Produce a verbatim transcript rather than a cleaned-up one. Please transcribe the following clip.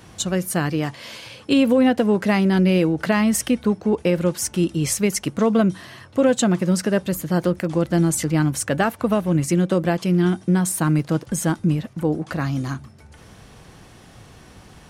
Швајцарија. И војната во Украина не е украински, туку европски и светски проблем, порача македонската претседателка Гордана Силјановска-Давкова во незиното обраќање на самитот за мир во Украина.